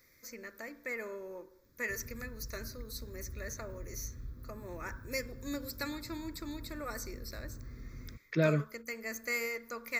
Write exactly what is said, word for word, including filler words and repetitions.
Sinatay, pero, pero es que me gustan su, su mezcla de sabores. Como me, me gusta mucho, mucho, mucho lo ácido, ¿sabes? Claro. Todo lo que tenga este toque